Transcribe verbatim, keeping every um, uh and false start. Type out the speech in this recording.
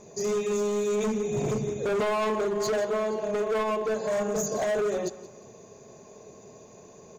امام جوان نگاه به همسرش